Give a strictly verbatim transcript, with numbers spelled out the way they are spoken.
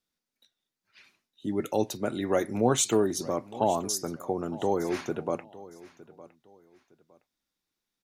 He would ultimately write more stories about pawns than Conan Doyle did about